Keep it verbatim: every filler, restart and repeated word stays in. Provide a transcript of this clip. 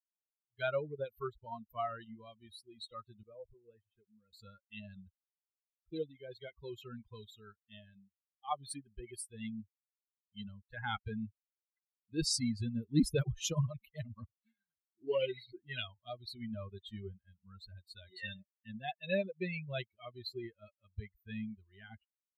got over that first bonfire, you obviously start to develop a relationship with Marissa, and clearly you guys got closer and closer, and obviously the biggest thing, you know, to happen this season, at least that was shown on camera, was, you know, obviously we know that you and, and Marissa had sex, yeah. and, and that and it ended up being, like, obviously a, a big thing, the reaction.